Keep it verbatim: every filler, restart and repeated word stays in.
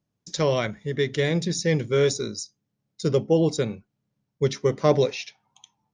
this time he began to send verses to the Bulletin, which were published.